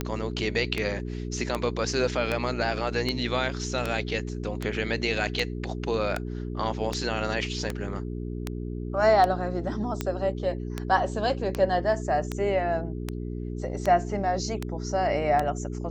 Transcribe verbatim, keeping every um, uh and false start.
qu'on a au Québec, euh, c'est quand même pas possible de faire vraiment de la randonnée d'hiver sans raquettes. Donc, euh, je vais mettre des raquettes pour pas euh, enfoncer dans la neige tout simplement. Ouais, alors évidemment, c'est vrai que bah, c'est vrai que le Canada, c'est assez, euh, c'est, c'est assez magique pour ça. Et alors, c'est,